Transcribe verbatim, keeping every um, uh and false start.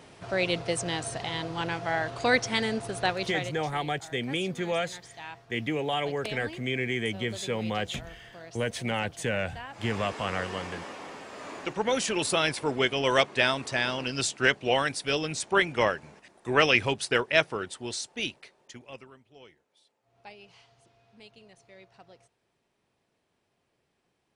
Operated business, and one of our core tenets is that we try to kids know how much they mean to us. They do a lot of work in our community. They give so much. Let's not uh, give up on our London. The promotional signs for Wiggle are up downtown, in the Strip, Lawrenceville, and Spring Garden. Gorelli hopes their efforts will speak to other employers. By making this very public